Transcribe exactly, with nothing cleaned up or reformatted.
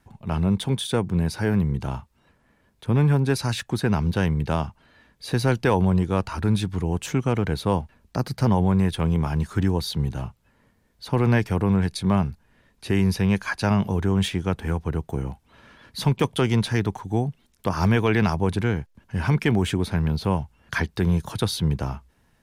라는 청취자분의 사연입니다. 저는 현재 사십구 세 남자입니다. 세 살 때 어머니가 다른 집으로 출가를 해서 따뜻한 어머니의 정이 많이 그리웠습니다. 서른에 결혼을 했지만 제 인생의 가장 어려운 시기가 되어버렸고요. 성격적인 차이도 크고 또 암에 걸린 아버지를 함께 모시고 살면서 갈등이 커졌습니다.